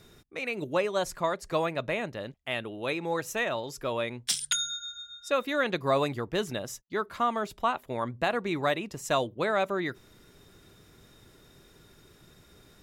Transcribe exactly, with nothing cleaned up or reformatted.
meaning way less carts going abandoned and way more sales going... So if you're into growing your business, your commerce platform better be ready to sell wherever you're...